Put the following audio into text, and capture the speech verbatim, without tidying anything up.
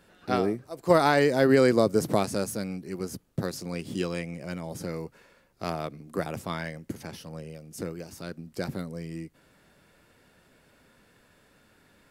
Really? Uh, of course, I, I really love this process, and it was personally healing and also um, gratifying and professionally. And so, yes, I'm definitely